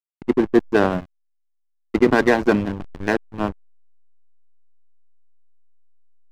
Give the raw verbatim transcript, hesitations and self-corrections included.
تجيب البيتزا تجيبها جاهزة من المحلات ما